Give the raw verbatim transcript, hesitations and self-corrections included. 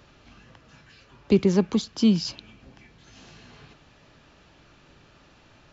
перезапустись